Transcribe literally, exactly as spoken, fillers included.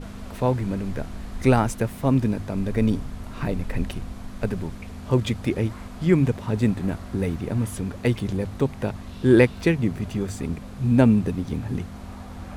ꯐꯥꯎꯒꯤ ꯃꯅꯨꯡꯗ ꯀ꯭ꯂꯥꯁꯇ ꯐꯝꯗꯨꯅ ꯇꯝꯂꯒꯅꯤ ꯍꯥꯏꯅ ꯈꯟꯈꯤ, ꯑꯗꯨꯕꯨ ꯍꯧꯖꯤꯛꯇꯤ ꯑꯩ ꯌꯨꯝꯗ ꯐꯥꯖꯤꯟꯗꯨꯅ ꯂꯩꯔꯤ ꯑꯃꯁꯨꯡ ꯑꯩꯒꯤ ꯂꯦꯞꯇꯣꯞꯇ ꯂꯦꯛꯆꯔꯒꯤ ꯚꯤꯗꯤꯑꯣꯁꯤꯡ ꯅꯝꯗꯅ ꯌꯦꯡꯍꯜꯂꯤ꯫